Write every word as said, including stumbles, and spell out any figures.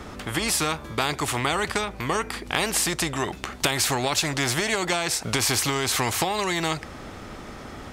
Visa, Bank of America, Merck and Citigroup. Thanks for watching this video, guys. This is Luis from Phone Arena.